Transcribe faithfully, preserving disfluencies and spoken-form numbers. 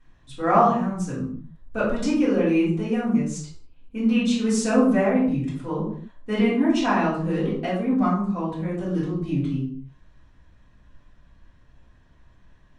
were all handsome, but particularly the youngest. Indeed, she was so very beautiful that in her childhood every one called her the Little Beauty.